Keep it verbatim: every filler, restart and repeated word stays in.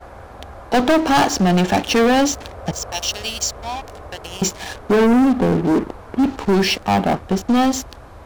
Auto parts manufacturers, especially small companies, worry they would be pushed out of business